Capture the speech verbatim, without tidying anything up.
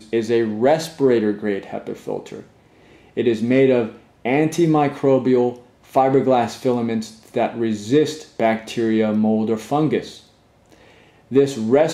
is a respirator-grade HEPA filter. It is made of antimicrobial fiberglass filaments that resist bacteria, mold, or fungus. This